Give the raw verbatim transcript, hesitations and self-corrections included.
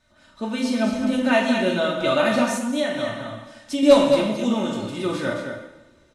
和微信上铺天盖地的呢表达一下思念呢？今天我们节目互动的主题就是